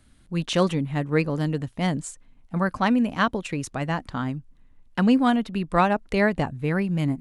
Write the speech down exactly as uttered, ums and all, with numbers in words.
We children had wriggled under the fence and were climbing the apple trees by that time, and we wanted to be brought up there that very minute.